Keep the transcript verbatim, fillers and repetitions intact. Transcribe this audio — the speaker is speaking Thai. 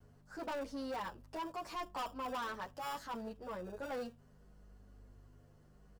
คือบางทีอ่ะแก้มก็แค่ก๊อปมาวางค่ะแก้คำนิดหน่อยมันก็เลย